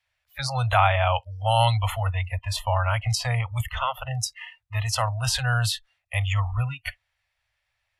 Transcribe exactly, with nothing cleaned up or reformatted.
fizzle and die out long before they get this far. And I can say with confidence that it's our listeners and your really